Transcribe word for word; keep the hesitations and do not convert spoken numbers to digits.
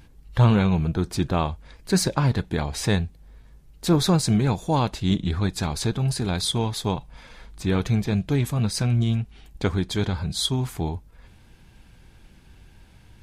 当然我们都知道这些爱的表现，就算是没有话题也会找些东西来说说，只要听见对方的声音就会觉得很舒服。